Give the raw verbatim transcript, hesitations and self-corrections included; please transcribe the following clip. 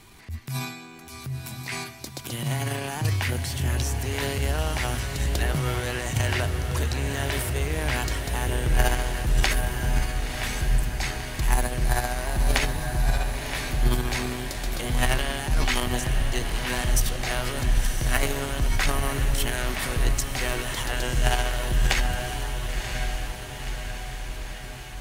You had a lot of crooks trying to steal your heart. Never really had luck, couldn't ever figure out how to love, how to love. Mm-hmm. You had a lot of moments that didn't last forever. Now you're in a corner trying to put it together. How to love.